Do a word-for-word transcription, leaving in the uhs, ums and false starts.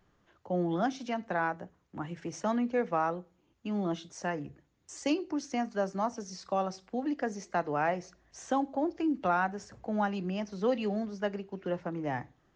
com um lanche de entrada, uma refeição no intervalo e um lanche de saída. cem por cento das nossas escolas públicas estaduais são contempladas com alimentos oriundos da agricultura familiar.